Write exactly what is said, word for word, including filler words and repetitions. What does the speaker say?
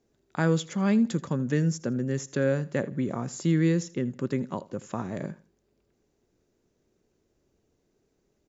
I was trying to convince the minister that we are serious in putting out the fire.